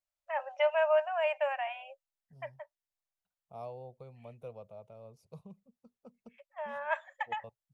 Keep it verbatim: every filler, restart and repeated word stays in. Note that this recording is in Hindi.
अब जो मैं बोलूं वही दोहराई। हम्म, हाँ वो कोई मंत्र बताता है उसको। हाँ। बहुत